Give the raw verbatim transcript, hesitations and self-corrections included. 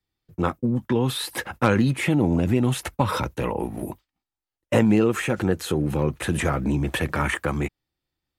na útlost a líčenou nevinnost pachatelovu. Emil však necouval před žádnými překážkami.